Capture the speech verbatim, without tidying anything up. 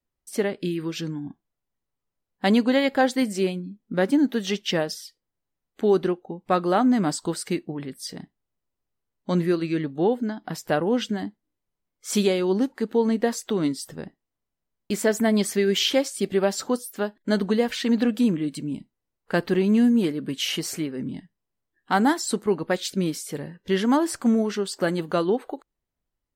мастера и его жену. Они гуляли каждый день, в один и тот же час, под руку, по главной московской улице. Он вел ее любовно, осторожно, сияя улыбкой полной достоинства и сознание своего счастья и превосходства над гулявшими другими людьми, которые не умели быть счастливыми. Она, супруга почтмейстера, прижималась к мужу, склонив головку